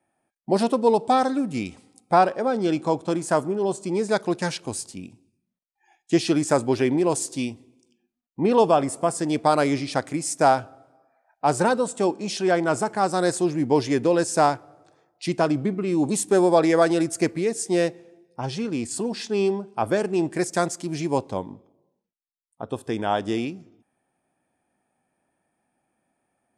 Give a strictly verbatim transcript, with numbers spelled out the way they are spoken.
Možno to bolo pár ľudí, pár evanjelikov, ktorí sa v minulosti nezľaklo ťažkostí. Tešili sa z Božej milosti, milovali spasenie Pána Ježiša Krista a s radosťou išli aj na zakázané služby Božie do lesa, čítali Bibliu, vyspevovali evanjelické piesne a žili slušným a verným kresťanským životom. A to v tej nádeji,